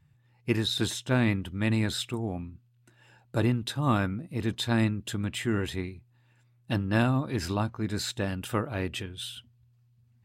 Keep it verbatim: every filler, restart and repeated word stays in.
It has sustained many a storm, but in time it attained to maturity, and now is likely to stand for ages.